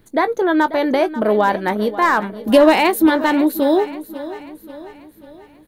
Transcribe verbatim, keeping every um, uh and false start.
dan celana pendek berwarna hitam. G W S mantan musuh